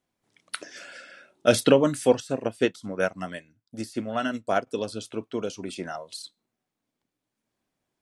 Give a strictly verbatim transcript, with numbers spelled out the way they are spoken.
Es troben força refets modernament, dissimulant en part les estructures originals.